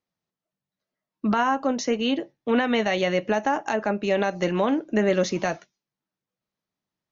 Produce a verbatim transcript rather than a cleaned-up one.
Va aconseguir una medalla de plata al Campionat del món de velocitat.